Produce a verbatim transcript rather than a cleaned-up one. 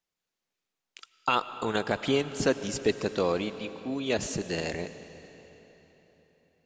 Ha una capienza di spettatori di cui a sedere.